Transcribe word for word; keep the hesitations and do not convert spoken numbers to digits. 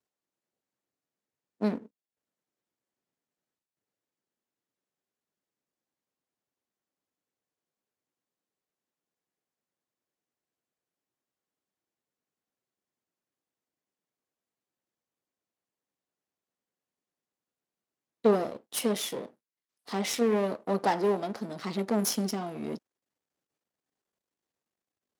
嗯。对，确实。还是我感觉我们可能还是更倾向于